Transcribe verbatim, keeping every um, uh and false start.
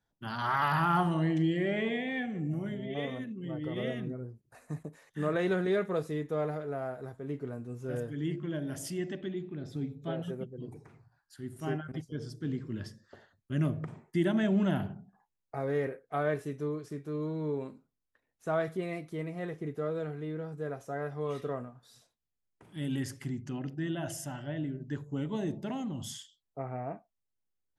Ah, muy bien, muy No, bien, muy me acordé, me bien. acordé. No leí los libros, pero sí todas las, la- las películas, Las entonces, películas, las siete películas, soy las siete fanático, películas. soy Sí, fanático de esas películas. Bueno, tírame una. a ver, a ver, si tú, si tú sabes quién es, quién es el escritor de los libros de la saga de Juego de Tronos. El escritor de la saga de libros de Juego de Tronos. Ajá.